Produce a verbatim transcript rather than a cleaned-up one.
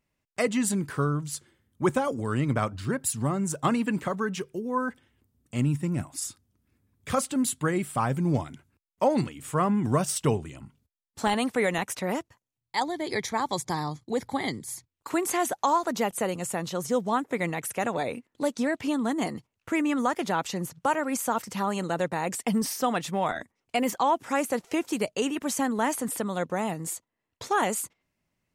Edges and curves, without worrying about drips, runs, uneven coverage, or anything else. Custom Spray five in one. Only from Rust-Oleum. Planning for your next trip? Elevate your travel style with Quince. Quince has all the jet-setting essentials you'll want for your next getaway, like European linen, premium luggage options, buttery soft Italian leather bags, and so much more. And is all priced at fifty to eighty percent less than similar brands. Plus,